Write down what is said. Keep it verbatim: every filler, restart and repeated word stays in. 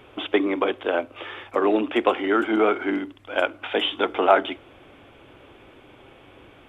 speaking about uh, our own people here who uh, who uh, fish their pelagic